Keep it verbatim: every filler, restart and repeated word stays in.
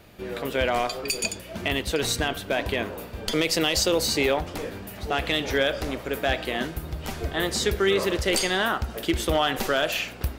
Comes right off, and it sort of snaps back in. It makes a nice little seal. It's not going to drip when you put it back in, and it's super easy to take in and out. It keeps the wine fresh.